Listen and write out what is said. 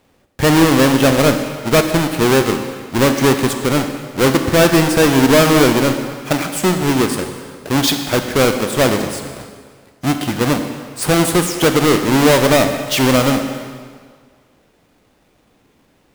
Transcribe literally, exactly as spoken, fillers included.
펜유 외무장관은 이 같은 계획을 이번 주에 계속되는 월드 프라이드 행사의 일환으로 열리는 한 학술 회의에서 공식 발표할 것으로 알려졌습니다. 이 기금은 선수 수자들을 응원하거나 지원하는